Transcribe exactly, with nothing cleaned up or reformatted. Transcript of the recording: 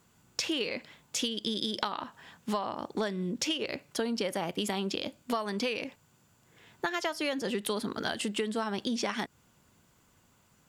tear T E E R volunteer 重音节在第三音节 volunteer。 那他叫志愿者去做什么呢？去捐助他们腋下和